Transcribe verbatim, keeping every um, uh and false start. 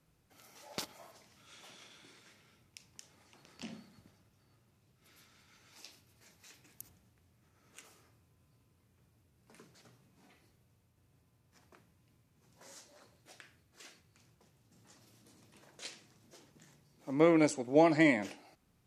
I'm moving this with one hand.